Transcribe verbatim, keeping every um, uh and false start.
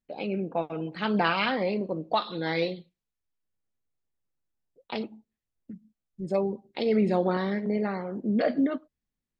Anh em còn than đá này, mình còn quặng này. Anh giàu, anh em mình giàu mà nên là đất nước